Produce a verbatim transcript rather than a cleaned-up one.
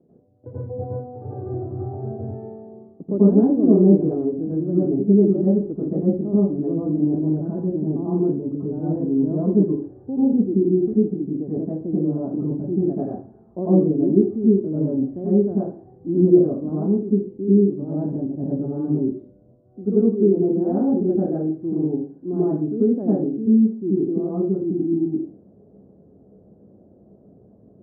Po zadnjim medijama istraživanja hiljadu devetsto pedeset osme. godine u nekadašnjoj omladinskoj galeriji u Beogradu publici i kritici se predstavila grupa slikara Olje Vanjicki, Leon Šejka, Miro Glamučić i Vladan Radovanović. Grupi Medijala pripadali su mladi slikari, pisci, filozofi i